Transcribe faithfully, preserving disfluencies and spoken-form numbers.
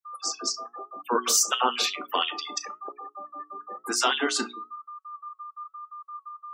pieces for astonishing fine detail. Designers and